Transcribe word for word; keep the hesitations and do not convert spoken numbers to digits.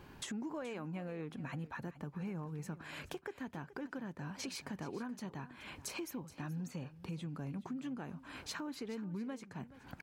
중국어의 영향을 좀 많이 받았다고 해요. 그래서 깨끗하다, 끌끌하다, 씩씩하다, 우람차다, 채소, 남새, 대중가요는 군중가요, 샤워실은 물맞이칸,